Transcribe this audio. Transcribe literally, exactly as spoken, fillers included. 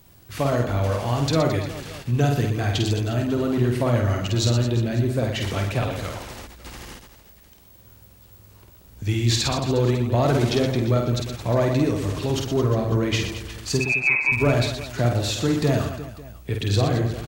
Firepower on target. Nothing matches the nine millimeter firearms designed and manufactured by Calico. These top-loading, bottom-ejecting weapons are ideal for close-quarter operation, since breast travels straight down. If desired,